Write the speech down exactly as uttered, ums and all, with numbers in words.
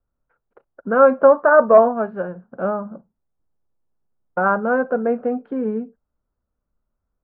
Não, então tá bom, Rogério. Ah, ah, não, eu também tenho que ir.